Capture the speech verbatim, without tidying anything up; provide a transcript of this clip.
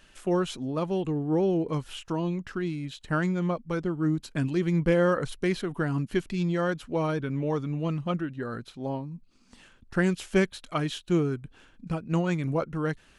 Force leveled a row of strong trees, tearing them up by the roots and leaving bare a space of ground fifteen yards wide and more than one hundred yards long. Transfixed I stood, not knowing in what direction